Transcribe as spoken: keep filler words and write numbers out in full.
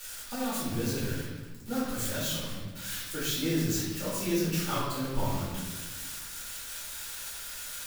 I often visit her, not professionally, for she is as healthy as a trout in a pond.